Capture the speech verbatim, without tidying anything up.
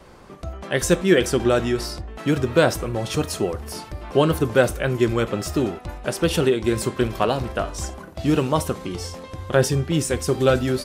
Except you, Exogladius. You're the best among short swords. One of the best endgame weapons too, especially against Supreme Calamitas. You're a masterpiece. Rest in peace, Exogladius.